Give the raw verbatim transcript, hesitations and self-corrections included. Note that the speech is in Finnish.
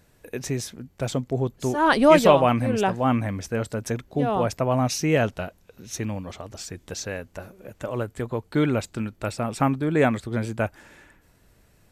siis tässä on puhuttu Saa, joo, isovanhemmista, joo, vanhemmista, josta että se kumpuaisi tavallaan sieltä sinun osalta sitten se, että, että olet joko kyllästynyt tai saanut yliannostuksen sitä